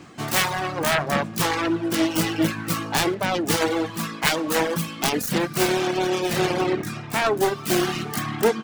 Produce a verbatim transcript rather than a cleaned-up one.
power upon me, and I will, I will answer him. I will be